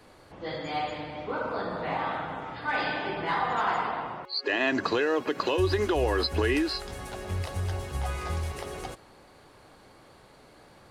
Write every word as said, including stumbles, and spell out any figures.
The next Brooklyn-bound train is now arriving. Stand clear of the closing doors, please.